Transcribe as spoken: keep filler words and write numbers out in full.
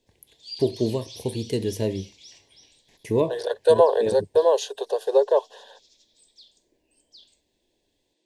pour pouvoir profiter de sa vie. Tu vois? Donc, Exactement, euh, exactement, je suis tout à fait d'accord.